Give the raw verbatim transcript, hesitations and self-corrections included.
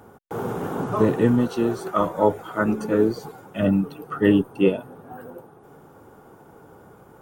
The images are of hunters and prey deer.